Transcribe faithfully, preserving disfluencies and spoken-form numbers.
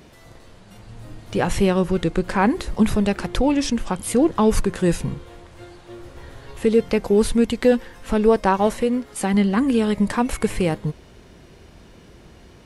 Die Affäre wurde bekannt und von der katholischen Fraktion aufgegriffen. Philipp der Großmütige verlor daraufhin seinen langjährigen Kampfgefährten.